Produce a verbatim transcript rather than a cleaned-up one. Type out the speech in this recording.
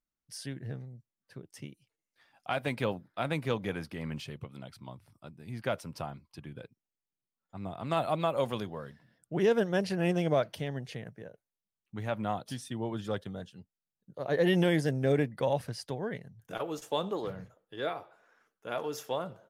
suit him to a T. I think he'll. I think he'll get his game in shape over the next month. He's got some time to do that. I'm not. I'm not. I'm not overly worried. We haven't mentioned anything about Cameron Champ yet. We have not. D C, what would you like to mention? I, I didn't know he was a noted golf historian. That was fun to learn. Yeah, that was fun.